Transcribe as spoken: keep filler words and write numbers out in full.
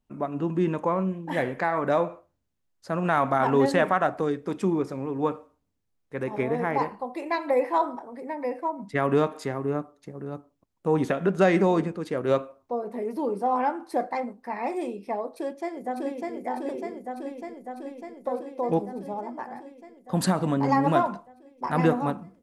bọn zombie nó có nhảy cao ở đâu. Sao lúc nào bà Bạn lùi xe phát nên là tôi tôi chui vào sống lùi luôn. Cái đấy kế đấy ôi hay đấy. bạn có kỹ năng đấy không? Bạn có kỹ năng đấy không? Treo được, treo được, treo được. Tôi chỉ sợ đứt dây thôi nhưng tôi trèo được. Tôi thấy rủi ro lắm, trượt tay một cái thì khéo chưa chết thì chưa chết thì chưa chết thì chưa chết thì chưa chết thì tôi tôi thấy Ô, rủi ro lắm bạn ạ. không sao thôi mà, Bạn làm nhưng được mà không? Bạn làm làm được được mà. không?